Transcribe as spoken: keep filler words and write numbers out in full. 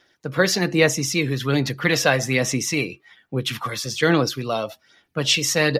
the person at the S E C who's willing to criticize the S E C, which of course as journalists we love. But she said,